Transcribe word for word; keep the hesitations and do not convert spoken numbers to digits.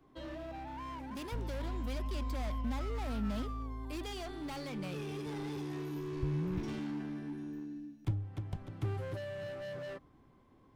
தினம்தோறும் விளக்கேற்ற நல்ல எண்ணெய் இதயம் நல்லெண்ணெய்.